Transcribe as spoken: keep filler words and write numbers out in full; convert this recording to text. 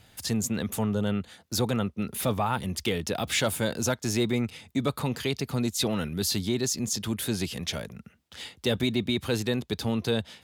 Zinsen empfundenen sogenannten Verwahrentgelte abschaffe, sagte Sebing, über konkrete Konditionen müsse jedes Institut für sich entscheiden. Der B D B-Präsident betonte,